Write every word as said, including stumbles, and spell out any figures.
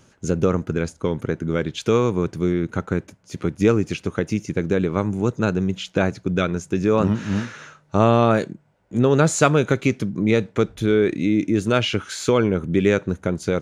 задором подростковым про это говорит, что вот вы как-то, типа, делаете, что хотите и так далее. Вам вот надо мечтать, куда, на стадион. Mm-hmm. А, но у нас самые какие-то, я под, из наших сольных билетных концертов,